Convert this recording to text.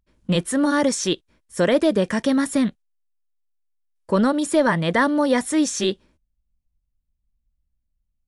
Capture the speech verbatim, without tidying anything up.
熱もあるし、それで出かけません。この店は値段も安いし、